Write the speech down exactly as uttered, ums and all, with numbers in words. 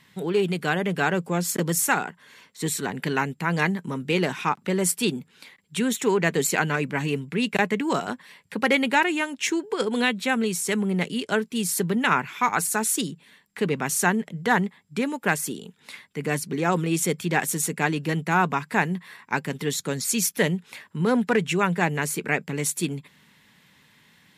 oleh negara-negara kuasa besar susulan kelantangan membela hak Palestin. Justru Datuk Seri Anwar Ibrahim beri kata dua kepada negara yang cuba mengajar Malaysia mengenai erti sebenar hak asasi, kebebasan dan demokrasi. Tegas beliau, Malaysia tidak sesekali gentar, bahkan akan terus konsisten memperjuangkan nasib rakyat Palestin